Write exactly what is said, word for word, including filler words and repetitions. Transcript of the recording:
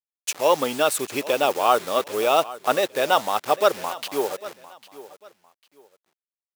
છ મહિના સુધી તેના વાળ ન ધોયા અને તેના માથા પર માખીઓ હતી.